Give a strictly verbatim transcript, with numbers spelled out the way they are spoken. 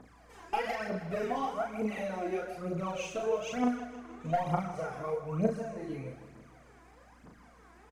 اگر به ما این عنایت رو داشته باشن ما هم زهراگونه زندگی میکنیم.